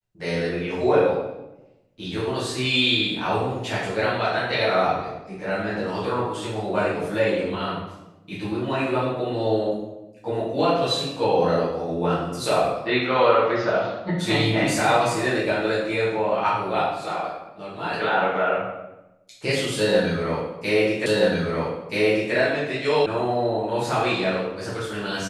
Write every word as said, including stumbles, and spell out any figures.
de, de videojuegos y yo conocí a unos muchachos que eran bastante agradables, literalmente. Nosotros nos pusimos a jugar League of Legends, hermano, y tuvimos ahí, duramos como, como cuatro o cinco horas, loco, jugando, tú sabes. Cinco horas pisar. Sí, pisaba así, dedicándole tiempo a jugar, tú sabes, normal. Claro, claro. ¿Qué sucede, mi bro? ¿Qué sucede, mi bro? Que literalmente yo no, no sabía lo que esa persona iba a hacer.